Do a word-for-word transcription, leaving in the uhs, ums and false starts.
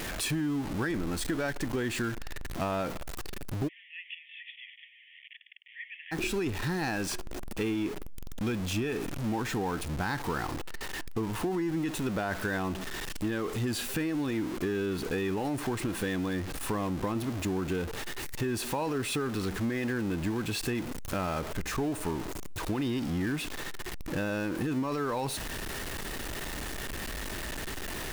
to Raymond. Let's go back to Glacier. Uh, actually has a legit martial arts background. But before we even get to the background, you know, his family is a law enforcement family from Brunswick, Georgia. His father served as a commander in the Georgia State uh, Patrol for twenty-eight years. Uh, his mother also